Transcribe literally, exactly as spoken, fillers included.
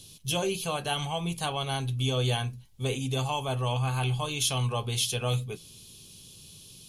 جایی که آدم‌ها می‌توانند بیایند و ایده‌ها و راه حل‌هایشان را به اشتراک بگذارند.